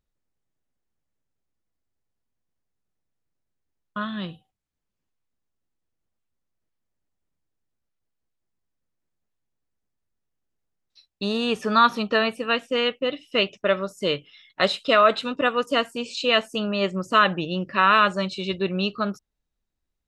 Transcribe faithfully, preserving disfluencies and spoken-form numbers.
Ai, isso, nossa, então esse vai ser perfeito para você. Acho que é ótimo para você assistir assim mesmo, sabe? Em casa, antes de dormir, quando